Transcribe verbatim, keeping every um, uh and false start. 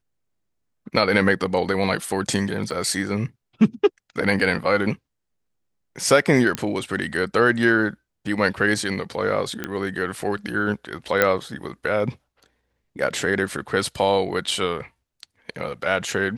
No, they didn't make the bowl. They won like fourteen games that season. They didn't get invited. Second year pool was pretty good. Third year, he went crazy in the playoffs. He was really good. Fourth year, the playoffs, he was bad. He got traded for Chris Paul, which uh, you know, a bad trade.